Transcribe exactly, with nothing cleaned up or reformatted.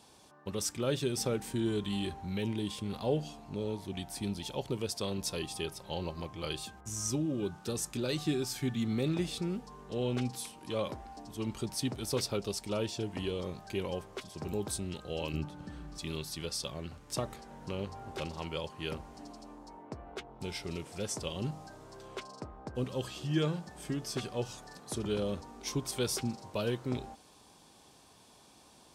Und das gleiche ist halt für die männlichen auch, ne? So, die ziehen sich auch eine Weste an, zeige ich dir jetzt auch nochmal gleich. So, das gleiche ist für die männlichen und ja, so im Prinzip ist das halt das gleiche. Wir gehen auf so benutzen und ziehen uns die Weste an, zack, ne? Und dann haben wir auch hier eine schöne Weste an. Und auch hier fühlt sich auch so der Schutzwestenbalken